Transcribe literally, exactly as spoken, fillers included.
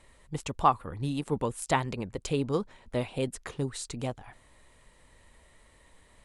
Mister Parker and Eve were both standing at the table, their heads close together.